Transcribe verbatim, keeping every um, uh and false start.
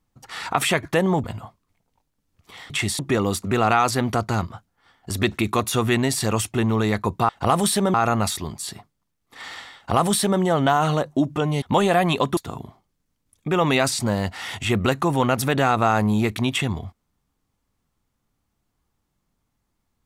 Avšak ten mu jméno. Či spělost byla rázem ta tam. Zbytky kocoviny se rozplynuly jako pár. Hlavu jsem mára na slunci. Hlavu jsem měl náhle úplně moje ranní otustou. Bylo mi jasné, že Blackovo nadzvedávání je k ničemu.